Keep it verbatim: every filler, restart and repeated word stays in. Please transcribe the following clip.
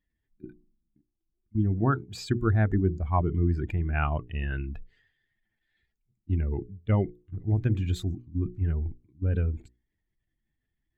you know, weren't super happy with the Hobbit movies that came out, and, you know, don't want them to just, you know, let a